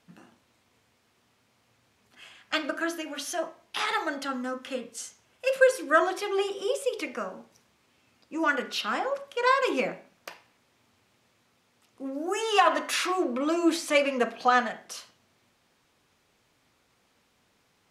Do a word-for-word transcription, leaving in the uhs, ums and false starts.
And because they were so adamant on no kids, it was relatively easy to go. You want a child? Get out of here. We are the true blues saving the planet.